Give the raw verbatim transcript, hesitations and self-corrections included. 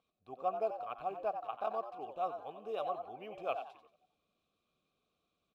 দোকানদার কাঁঠালটা কাটা মাত্র ওটার গন্ধে আমার বমি উঠে আসছিল।